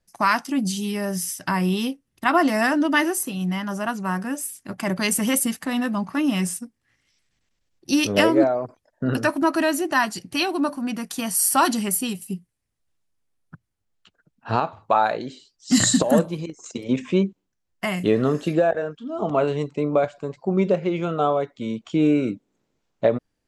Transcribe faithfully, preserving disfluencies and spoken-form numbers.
quatro dias aí trabalhando, mas assim, né, nas horas vagas, eu quero conhecer Recife, que eu ainda não conheço. E eu, Legal. eu tô com uma curiosidade. Tem alguma comida que é só de Recife? Rapaz, só de Recife, É. eu não te garanto, não, mas a gente tem bastante comida regional aqui que